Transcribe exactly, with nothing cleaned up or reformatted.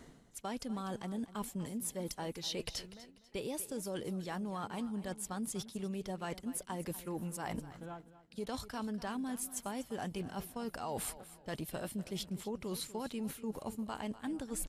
zweite Mal einen Affen ins Weltall geschickt. Der erste soll im Januar hundertzwanzig Kilometer weit ins All geflogen sein. Jedoch kamen damals Zweifel an dem Erfolg auf, da die veröffentlichten Fotos vor dem Flug offenbar ein anderes